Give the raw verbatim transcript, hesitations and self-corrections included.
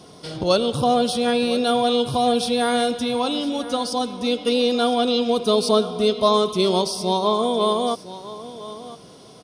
والخاشعين والخاشعات والمتصدقين والمتصدقات والصائمين